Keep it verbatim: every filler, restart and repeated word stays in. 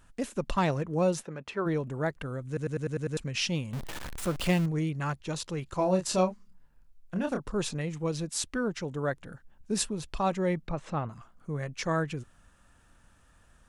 If the pilot was the material director of this machine, for can we not justly call it so? Another personage was its spiritual director. This was Padre Pathana, who had charge of